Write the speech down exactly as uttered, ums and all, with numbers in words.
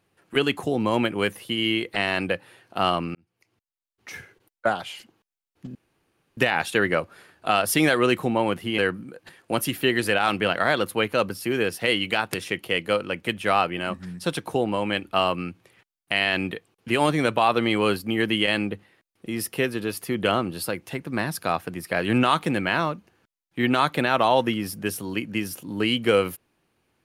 really cool moment with he and um, Dash. Dash, there we go. Uh, seeing that really cool moment with he there, once he figures it out and be like, all right, let's wake up, let's do this. Hey, you got this shit, kid. Go, like, good job, you know? Mm-hmm. Such a cool moment. Um, and the only thing that bothered me was near the end, these kids are just too dumb. Just like, take the mask off of these guys. You're knocking them out. You're knocking out all these this le- these league of